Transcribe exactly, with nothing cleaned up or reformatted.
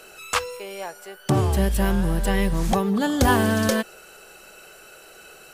เธอทำหัวใจของผมละลาย